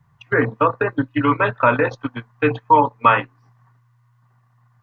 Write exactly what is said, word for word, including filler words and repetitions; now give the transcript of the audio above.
Situé à une vingtaine de kilomètres à l'est de Thetford Mines.